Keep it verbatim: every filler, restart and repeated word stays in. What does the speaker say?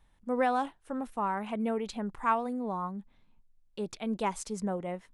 Marilla, from afar, had noted him prowling along it and guessed his motive.